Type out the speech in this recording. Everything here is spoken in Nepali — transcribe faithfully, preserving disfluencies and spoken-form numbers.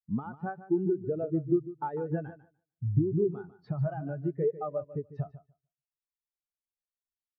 माछा कुण्ड जलविद्युत आयोजना डुडुमा छहरा नजिकै अवस्थित छ।